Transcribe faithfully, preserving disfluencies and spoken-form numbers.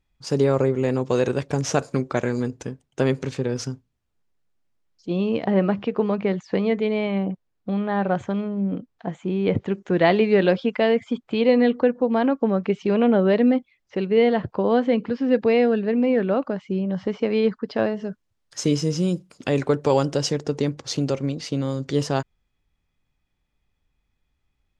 Sería horrible no poder descansar nunca realmente. También prefiero eso. Sí, además que como que el sueño tiene una razón así estructural y biológica de existir en el cuerpo humano, como que si uno no duerme, se olvida de las cosas, incluso se puede volver medio loco, así, no sé si había escuchado eso. Sí, sí, sí. El cuerpo aguanta cierto tiempo sin dormir, si no empieza